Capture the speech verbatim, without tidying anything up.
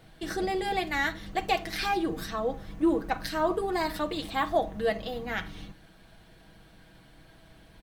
ดีขึ้นเรื่อยๆเลยนะและแกก็แค่อยู่เขาอยู่กับเขาดูแลเขาไปอีกแค่หกเดือนเองอะ